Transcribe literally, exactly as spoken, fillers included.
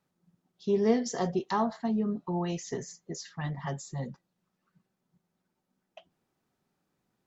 He lives at the Al Fayoum oasis, his friend had said.